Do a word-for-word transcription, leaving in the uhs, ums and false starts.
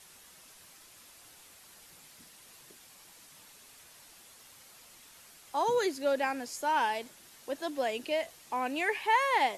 Always go down the slide with a blanket on your head.